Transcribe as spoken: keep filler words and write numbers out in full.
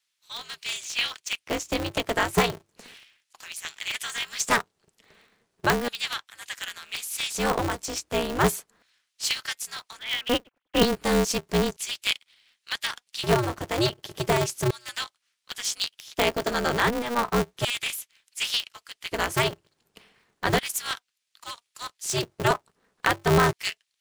ホームページをチェックしてみてください。おかみさん、ありがとうございました。番組ではあなたからのメッセージをお待ちしています。就活のお悩み、インターンシップについて、また企業の方に聞きたい質問など、私に聞きたいことなど何でも OK です。ぜひ送ってください。アドレスはここしろアットマーク